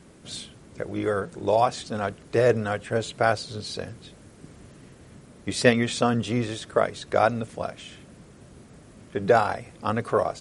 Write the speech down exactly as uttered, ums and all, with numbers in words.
that we are lost and are dead in our trespasses and sins. You sent your Son, Jesus Christ, God in the flesh, to die on the cross